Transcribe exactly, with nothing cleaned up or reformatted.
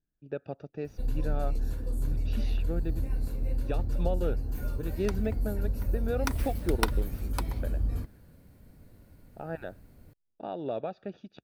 de patates, bira, müthiş böyle bir yatmalı. Böyle gezmek mezmek istemiyorum. Çok yoruldum çünkü bu sene. Aynen. Vallahi başka hiç